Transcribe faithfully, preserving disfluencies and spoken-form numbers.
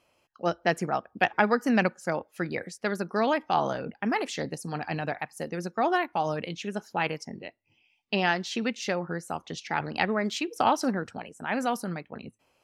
well, that's irrelevant, but I worked in the medical field for years. There was a girl I followed. I might have shared this in one another episode. There was a girl that I followed, and she was a flight attendant, and she would show herself just traveling everywhere. And she was also in her twenties, and I was also in my twenties.